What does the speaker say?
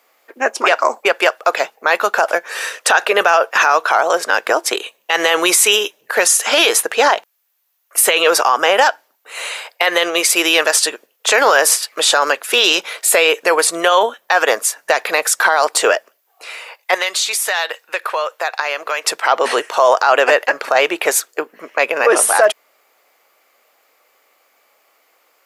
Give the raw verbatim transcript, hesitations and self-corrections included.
That's Michael. Yep, yep, yep. Okay, Michael Cutler talking about how Carl is not guilty. And then we see Chris Hayes, the P I, saying it was all made up. And then we see the investigative journalist, Michelle McPhee, say there was no evidence that connects Carl to it. And then she said the quote that I am going to probably pull out of it and play because Megan and I both laughed.